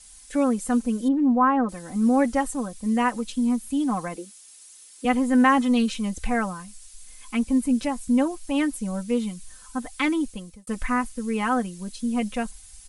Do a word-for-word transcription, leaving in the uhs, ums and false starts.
Surely something even wilder and more desolate than that which he has seen already. Yet his imagination is paralyzed, and can suggest no fancy or vision of anything to surpass the reality which he had just